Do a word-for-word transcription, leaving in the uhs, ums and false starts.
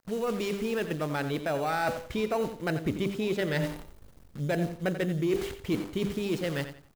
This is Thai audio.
พูดว่าบีฟพี่มันเป็นประมาณนี้แปลว่าพี่ต้องมันผิดที่พี่ใช่ไหมมันมันเป็นบีฟผิดที่พี่ใช่ไหม